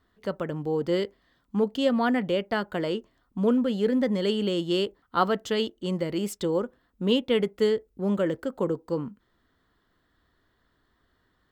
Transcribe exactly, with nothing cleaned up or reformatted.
க்கப்படும்போது, முக்கியமான டேட்டாக்களை முன்பு இருந்த நிலையிலேயே அவற்றை இந்த ரீஸ்டோர் மீட்டெடுத்து உங்களுக்குக் கொடுக்கும்.